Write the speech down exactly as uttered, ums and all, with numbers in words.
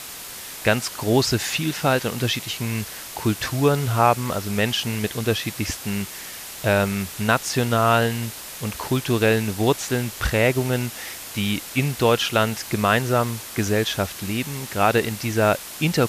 ganz große Vielfalt an unterschiedlichen Kulturen haben, also Menschen mit unterschiedlichsten ähm, nationalen und kulturellen Wurzeln, Prägungen, die in Deutschland gemeinsam Gesellschaft leben, gerade in dieser Interkulturalität